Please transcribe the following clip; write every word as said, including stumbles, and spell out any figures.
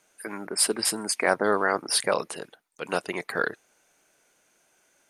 and the citizens gather around the skeleton, but nothing occurs.